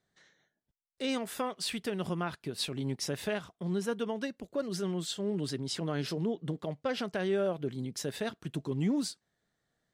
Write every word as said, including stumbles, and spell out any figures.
Et enfin, suite à une remarque sur Linux F R, on nous a demandé pourquoi nous annonçons nos émissions dans les journaux, donc en page intérieure de Linux F R plutôt qu'en news.